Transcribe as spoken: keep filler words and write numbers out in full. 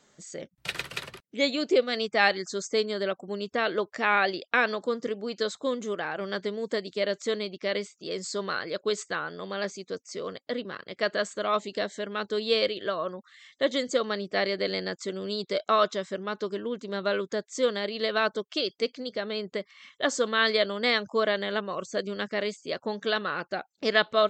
Gli aiuti umanitari e il sostegno della comunità locali hanno contribuito a scongiurare una temuta dichiarazione di carestia in Somalia quest'anno, ma la situazione rimane catastrofica, ha affermato ieri l'ONU. L'Agenzia Umanitaria delle Nazioni Unite, O C H A, ha affermato che l'ultima valutazione ha rilevato che tecnicamente la Somalia non è ancora nella morsa di una carestia conclamata. Il rapporto